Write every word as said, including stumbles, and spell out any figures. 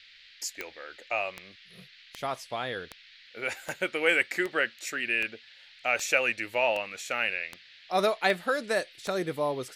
Spielberg. Um, Shots fired. The way that Kubrick treated uh, Shelley Duvall on The Shining. Although I've heard that Shelley Duvall was